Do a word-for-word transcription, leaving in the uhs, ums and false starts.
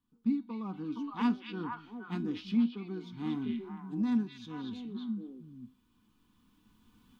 people of his pasture and the sheep of his hand. And then it says,